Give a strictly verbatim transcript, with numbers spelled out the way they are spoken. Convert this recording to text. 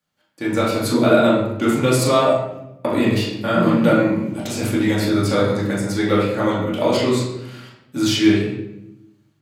denen sage ich dazu, alle anderen dürfen das zwar, aber ihr nicht. Ne? Und dann hat das ja für die ganz viele soziale Konsequenzen. Deswegen glaube ich, kann man mit Ausschluss, ist es schwierig.